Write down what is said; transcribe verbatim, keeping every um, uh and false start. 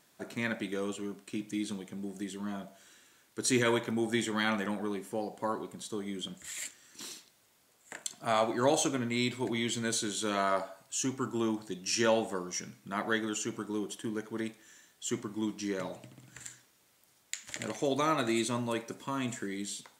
a canopy goes. We keep these and we can move these around. But see how we can move these around and they don't really fall apart? We can still use them. Uh, what you're also going to need, what we use in this is uh, super glue, the gel version. Not regular super glue, it's too liquidy. Super glue gel. Now to hold on to these, unlike the pine trees,